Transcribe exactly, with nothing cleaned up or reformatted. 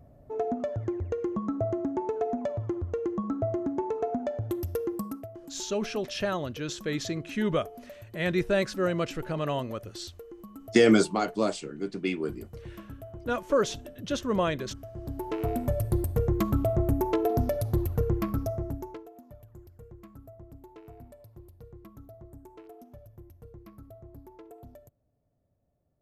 Social challenges facing Cuba. Andy, thanks very much for coming on with us. Tim, it's my pleasure. Good to be with you. Now, first, just remind us.